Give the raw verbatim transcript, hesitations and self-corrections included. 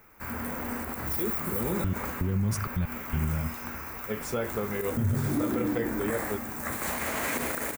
Sí, luego vemos con la actividad. Exacto, amigo. Está perfecto, ya pues.